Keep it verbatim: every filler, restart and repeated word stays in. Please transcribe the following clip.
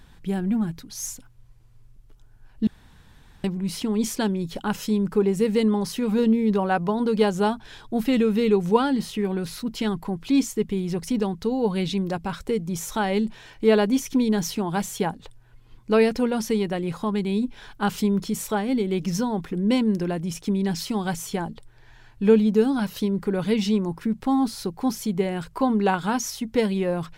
Bienvenue à tous. La révolution islamique affirme que les événements survenus dans la bande de Gaza ont fait lever le voile sur le soutien complice des pays occidentaux au régime d'apartheid d'Israël et à la discrimination raciale. L'ayatollah Sayyid Ali Khamenei affirme qu'Israël est l'exemple même de la discrimination raciale. Le leader affirme que le régime occupant se considère comme la race supérieure